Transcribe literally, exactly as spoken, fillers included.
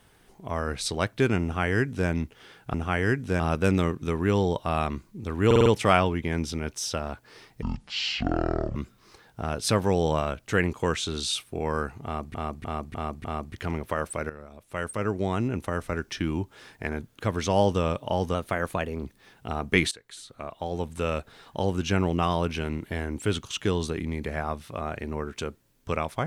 are selected and hired, then unhired, then uh, then the the real um, the real trial begins, and it's uh, it's um, uh, several uh, training courses for uh, uh, uh, uh, uh, becoming a firefighter. Uh, firefighter one and firefighter two, and it covers all the all the firefighting uh, basics, uh, all of the all of the general knowledge and, and physical skills that you need to have uh, in order to put out fire.